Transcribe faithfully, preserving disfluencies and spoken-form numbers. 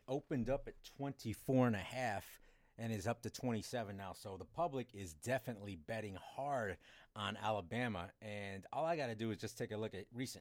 opened up at twenty-four and a half and is up to twenty-seven now. So the public is definitely betting hard on Alabama. And all I got to do is just take a look at recent